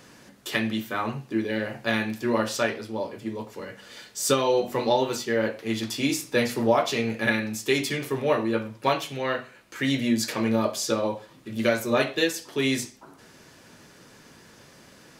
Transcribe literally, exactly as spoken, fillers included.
can be found through there and through our site as well if you look for it. So from all of us here at Asia Teas, thanks for watching and stay tuned for more. We have a bunch more previews coming up, so if you guys like this, please